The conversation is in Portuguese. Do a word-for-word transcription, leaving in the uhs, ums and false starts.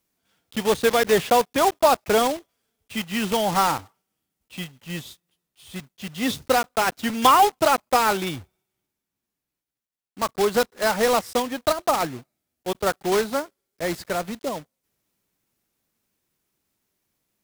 que você vai deixar o teu patrão te desonrar, te, des, te, te destratar, te maltratar ali. Uma coisa é a relação de trabalho, outra coisa é a escravidão.